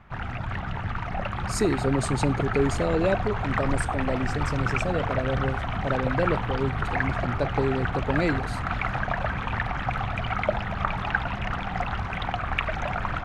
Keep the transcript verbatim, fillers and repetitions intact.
Sí, somos un centro autorizado de Apple, contamos con la licencia necesaria para, verlos, para vender los productos, tenemos contacto directo con ellos.